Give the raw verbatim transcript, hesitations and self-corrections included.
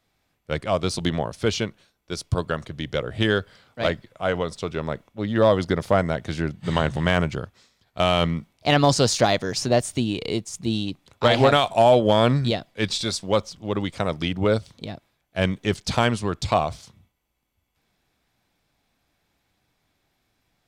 Like, oh, this will be more efficient. This program could be better here. Right. Like I once told you, I'm like, well, you're always going to find that because you're the mindful manager. Um, and I'm also a striver. So that's the, it's the, right. Have, we're not all one. Yeah. It's just what's, what do we kind of lead with? Yeah. And if times were tough,